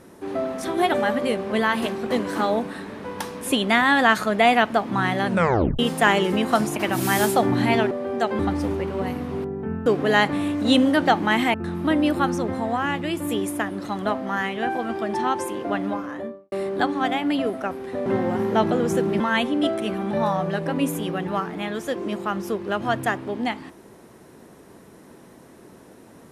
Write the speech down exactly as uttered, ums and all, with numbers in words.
ชอบให้ดอกไม้คนอื่นเวลาเห็นคนอื่นเขาสีหน้าเวลาเขาได้รับดอกไม้แล้ว no. ดีใจหรือมีความสุขกับดอกไม้แล้วส่งมาให้เราดอกความสุขไปด้วยสุขเวลายิ้มกับดอกไม้ให้มันมีความสุขเพราะว่าด้วยสีสันของดอกไม้ด้วยโฟเป็นคนชอบสีหวานๆแล้วพอได้มาอยู่กับบัวเราก็รู้สึกมีไม้ที่มีกลิ่นหอมๆแล้วก็มีสีหวานๆเนี่ยรู้สึกมีความสุขแล้วพอจัดปุ๊บเนี่ย